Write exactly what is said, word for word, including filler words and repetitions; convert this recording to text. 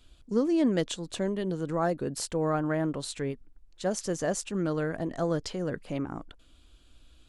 Lillian Mitchell turned into the dry goods store on Randall Street, just as Esther Miller and Ella Taylor came out.